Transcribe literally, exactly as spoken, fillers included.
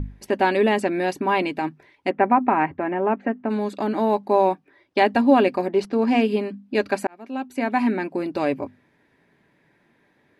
Muistetaan yleensä myös mainita, että vapaaehtoinen lapsettomuus on ok ja että huoli kohdistuu heihin, jotka saavat lapsia vähemmän kuin toivovat.